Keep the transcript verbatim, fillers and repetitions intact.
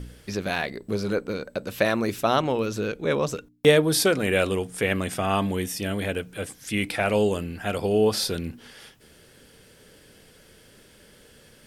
is a vag? Was it at the at the family farm, or was it, where was it? Yeah, it was certainly at our little family farm with, you know, we had a, a few cattle and had a horse and...